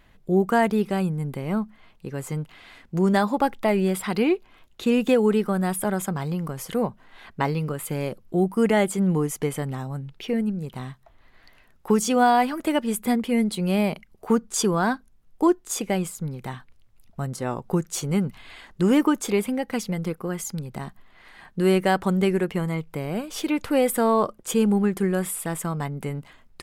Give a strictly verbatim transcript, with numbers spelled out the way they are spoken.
오가리가 있는데요. 이것은 무나 호박다위의 살을 길게 오리거나 썰어서 말린 것으로 말린 것의 오그라진 모습에서 나온 표현입니다. 고지와 형태가 비슷한 표현 중에 고치와 꼬치가 있습니다. 먼저 고치는 누에고치를 생각하시면 될 것 같습니다. 누에가 번데기로 변할 때 실을 토해서 제 몸을 둘러싸서 만든